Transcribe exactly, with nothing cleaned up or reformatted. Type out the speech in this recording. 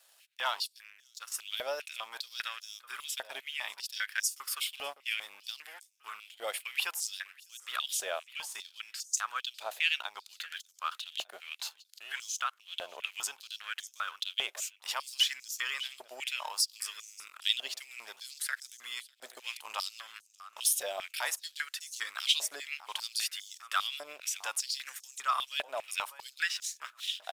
Ja, ich bin Justin Maywald, äh, Mitarbeiter der Bildungsakademie, eigentlich der Kreisvolkshochschule hier in Bernburg. Und ja, ich freue mich hier zu sein. Freut mich auch sehr. Grüß Sie. Und Sie haben heute ein paar Ferienangebote mitgebracht, habe ich gehört. Wo starten wir denn oder wo sind wir denn heute überall unterwegs? Ich habe verschiedene Ferienangebote aus unseren Einrichtungen der Bildungsakademie mitgebracht, unter anderem aus der Kreisbibliothek hier in Aschersleben. Dort haben sich die Damen, es sind tatsächlich nur Frauen, die da arbeiten, aber sehr freundlich,